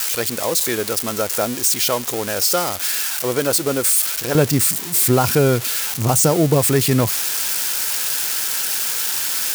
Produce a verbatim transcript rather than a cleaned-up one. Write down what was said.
entsprechend ausbildet, dass man sagt, dann ist die Schaumkrone erst da. Aber wenn das über eine relativ flache Wasseroberfläche noch